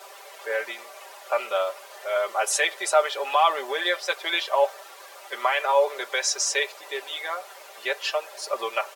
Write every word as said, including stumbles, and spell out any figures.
Berlin Thunder. Ähm, als Safeties habe ich Omari Williams natürlich, auch in meinen Augen der beste Safety der Liga. Jetzt schon, also nach